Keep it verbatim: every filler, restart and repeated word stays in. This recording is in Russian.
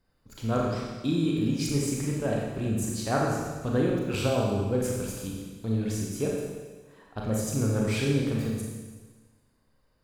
нарушен. И личный секретарь принца Чарльза подает жалобу в Эксетерский университет относительно нарушения конфиденциальности.